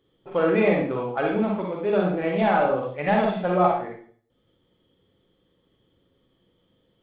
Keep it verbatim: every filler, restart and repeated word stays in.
por el viento, algunos cocoteros desgreñados, enanos y salvajes.